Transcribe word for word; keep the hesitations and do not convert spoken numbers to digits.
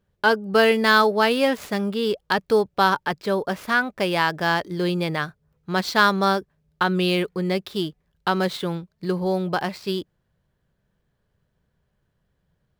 ꯑꯛꯕꯔꯅ ꯋꯥꯌꯦꯜꯁꯪꯒꯤ ꯑꯇꯣꯞꯄ ꯑꯆꯧ ꯑꯁꯥꯡ ꯀꯌꯥꯒ ꯂꯣꯏꯅꯅ ꯃꯁꯥꯃꯛ ꯑꯃꯦꯔ ꯎꯅꯈꯤ ꯑꯃꯁꯨꯡ ꯂꯨꯍꯣꯡꯕ ꯑꯁꯤ